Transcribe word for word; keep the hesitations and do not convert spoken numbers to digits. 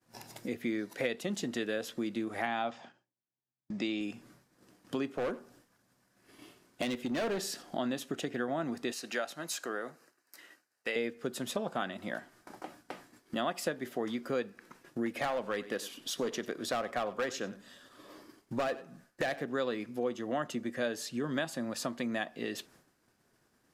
if you pay attention to this, we do have the bleed port. And if you notice on this particular one with this adjustment screw, they've put some silicone in here. Now, like I said before, you could recalibrate this switch if it was out of calibration, but that could really void your warranty because you're messing with something that is